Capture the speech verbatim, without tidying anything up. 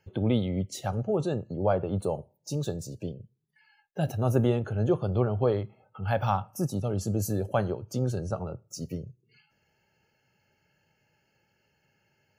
独立于强迫症以外的一种精神疾病。但谈到这边，可能就很多人会很害怕自己到底是不是患有精神上的疾病。